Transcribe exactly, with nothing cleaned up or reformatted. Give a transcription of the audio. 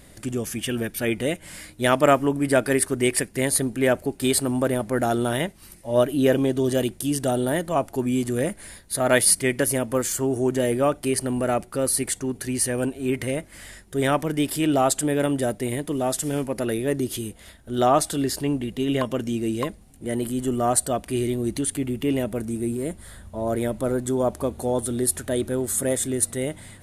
की जो official website है। यहाँ पर आप लोग भी जाकर इसको देख सकते हैं। सिंपली आपको केस नंबर यहाँ पर डालना है और ईयर में दो हज़ार इक्कीस डालना है, तो आपको भी ये जो है सारा स्टेटस यहाँ पर शो हो जाएगा। केस नंबर आपका six to three seven eight है। तो यहाँ पर देखिए लास्ट में अगर हम जाते हैं तो लास्ट में हमें पता लगेगा, देखिए लास्ट लिसनिंग डिटेल यहाँ पर दी गई है, यानी कि जो लास्ट आपकी हियरिंग हुई थी उसकी डिटेल यहाँ पर दी गई है। और यहाँ पर जो आपका कॉज लिस्ट टाइप है वो फ्रेश लिस्ट है।